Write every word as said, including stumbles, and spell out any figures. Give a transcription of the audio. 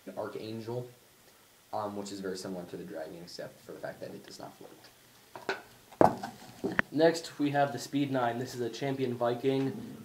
Archangel, um, which is very similar to the dragon, except for the fact that it does not float. Next, we have the Speed nine. This is a champion Viking.